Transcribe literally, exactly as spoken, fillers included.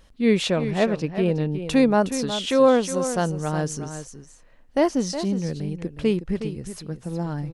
You shall you have shall it again have it in again two months, two months as sure as the sun rises. rises. That is that generally is generally the plea piteous with a lie.